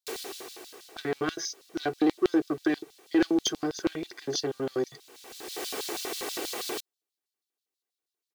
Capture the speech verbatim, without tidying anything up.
Además, la película de papel era mucho más frágil que el celuloide.